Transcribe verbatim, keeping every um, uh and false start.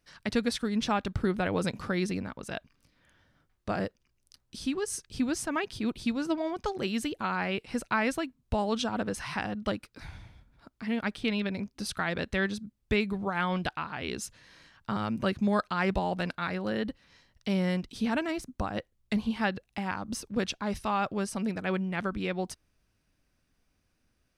I took a screenshot to prove that I wasn't crazy, and that was it. But he was he was semi-cute. He was the one with the lazy eye. His eyes like bulge out of his head. Like, I, I can't even describe it. They're just big round eyes, um, like more eyeball than eyelid. And he had a nice butt, and he had abs, which I thought was something that I would never be able to.